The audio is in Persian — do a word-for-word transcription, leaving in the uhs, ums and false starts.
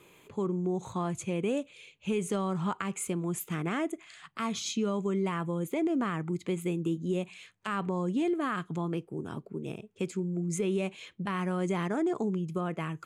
پر مخاطره، هزارها عکس مستند، اشیا و لوازم مربوط به زندگی قبایل و اقوام گوناگونه که تو موزه برادران امیدوار در